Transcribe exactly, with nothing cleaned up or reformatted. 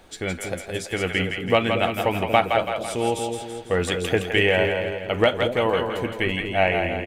It's going to it's going to be running that from the backup source, whereas it could be a, a replica, or it could be a